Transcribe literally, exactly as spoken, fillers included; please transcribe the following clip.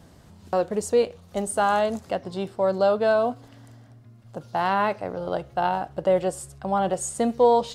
Oh, they're pretty sweet. Inside, got the G four logo. The back, I really like that. But they're just, I wanted a simple